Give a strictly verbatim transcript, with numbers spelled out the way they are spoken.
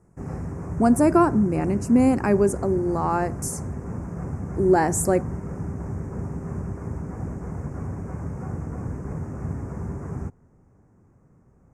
Once I got management, I was a lot less like